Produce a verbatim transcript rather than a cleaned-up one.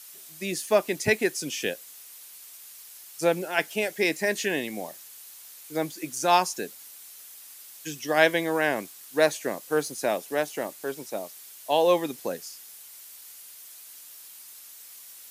these fucking tickets and shit. Because I'm I can't pay attention anymore. Because I'm exhausted. Just driving around. Restaurant, person's house, restaurant, person's house. All over the place.